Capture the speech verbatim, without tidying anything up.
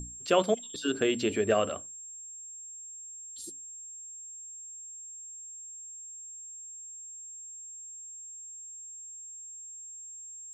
交通也是可以解决掉的。